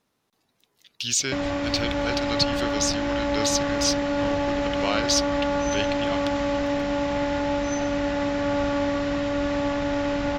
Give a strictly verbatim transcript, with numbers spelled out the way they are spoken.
Diese enthält alternative Versionen der Singles "No Good Advice" und "Wake Me Up".